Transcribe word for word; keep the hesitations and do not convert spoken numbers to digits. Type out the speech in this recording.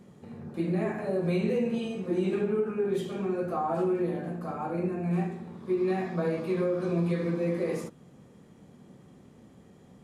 പിന്നെ മെയിൻലി എനിക്ക് ഈ വെയിലോട്ടുള്ളൊരു ഇഷ്ടം വന്നത് കാർ വഴിയാണ്. കാറിൽ നിന്ന് അങ്ങനെ പിന്നെ ബൈക്കിലോട്ട് നോക്കിയപ്പോഴത്തേക്ക്